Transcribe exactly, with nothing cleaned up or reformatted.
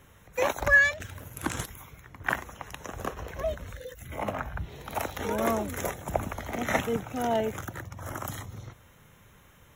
This one. Wow, that's a big prize.